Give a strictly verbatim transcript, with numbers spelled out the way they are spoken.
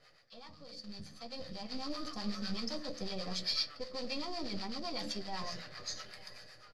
Era pues necesario crear nuevos establecimientos hoteleros que cubrieran el verano de la ciudad.